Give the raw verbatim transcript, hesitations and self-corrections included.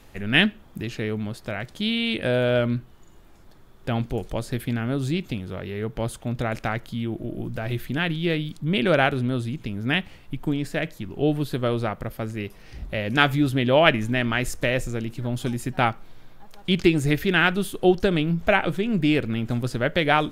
né? Deixa eu mostrar aqui. Uh, então, pô, posso refinar meus itens, ó. E aí eu posso contratar aqui o, o da refinaria e melhorar os meus itens, né? E com isso é aquilo. Ou você vai usar para fazer é, navios melhores, né? Mais peças ali que vão solicitar itens refinados, ou também para vender, né? Então você vai pegar